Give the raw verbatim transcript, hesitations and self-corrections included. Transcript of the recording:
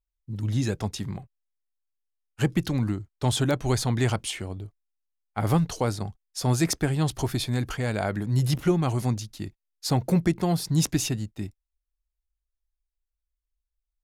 Nous lise attentivement. Répétons-le, tant cela pourrait sembler absurde. À vingt-trois ans, sans expérience professionnelle préalable, ni diplôme à revendiquer, sans compétences ni spécialité,